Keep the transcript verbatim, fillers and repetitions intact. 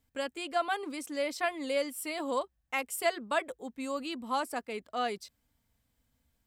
प्रतिगमन विश्लेषण लेल सेहो एक्सेल बड्ड उपयोगी भऽ सकैत अछि।